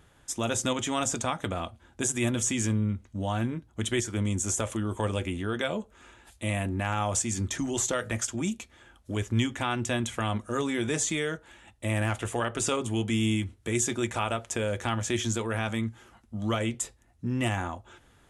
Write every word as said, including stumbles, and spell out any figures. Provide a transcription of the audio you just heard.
So let us know what you want us to talk about. This is the end of season one, which basically means the stuff we recorded like a year ago. And now season two will start next week with new content from earlier this year. And after four episodes, we'll be basically caught up to conversations that we're having right now.